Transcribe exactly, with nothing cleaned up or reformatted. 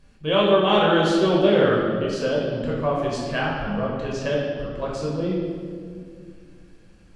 "The alma mater is still there," he said, and took off his cap and rubbed his head perplexedly.